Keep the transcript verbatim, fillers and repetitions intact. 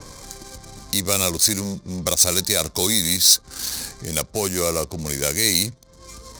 iban a lucir un brazalete arcoíris en apoyo a la comunidad gay,